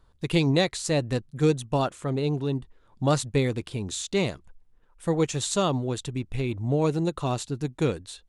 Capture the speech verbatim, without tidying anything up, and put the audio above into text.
The king next said that goods bought from England must bear the king's stamp, for which a sum was to be paid more than the cost of the goods.